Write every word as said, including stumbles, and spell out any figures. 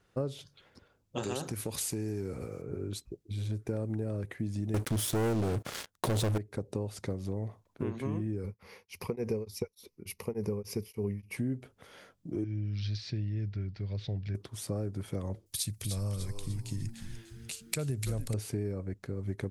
âge. Euh, J'étais Mhm. forcé, euh, j'étais j'étais amené à cuisiner tout seul euh, quand j'avais quatorze quinze ans. Et Mhm. puis, euh, je prenais des recettes, je prenais des recettes sur YouTube. Euh, j'essayais de, de rassembler tout ça et de faire un petit plat euh, qui, qui, qui, qui allait bien passer avec, avec un